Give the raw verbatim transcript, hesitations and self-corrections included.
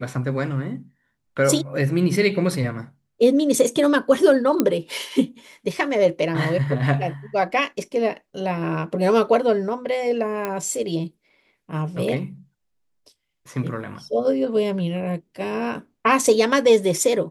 Bastante bueno, ¿eh? Sí, Pero es miniserie, ¿cómo se llama? es miniserie, es que no me acuerdo el nombre. Déjame ver, espérame, a ver, porque la tengo acá, es que la, la, porque no me acuerdo el nombre de la serie. A Ok, ver, sin problema. episodios, voy a mirar acá. Ah, se llama Desde Cero.